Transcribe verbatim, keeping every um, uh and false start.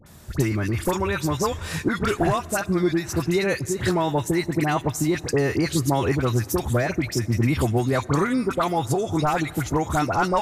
Themen. Ich formuliere es mal so, über WhatsApp müssen wir diskutieren, sicher mal, was dort genau passiert. Äh, erstens mal, eben, dass jetzt doch Werbung sind in der Reiche, obwohl wir auch Gründer damals hoch und heilig versprochen haben, auch